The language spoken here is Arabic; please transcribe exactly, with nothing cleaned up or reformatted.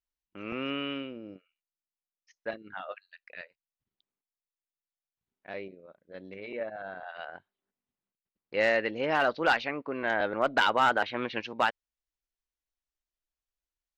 امم استنى هقول لك. ايوه، ايوه، ده اللي هي، يا ده اللي هي على طول عشان كنا بنودع بعض عشان مش هنشوف بعض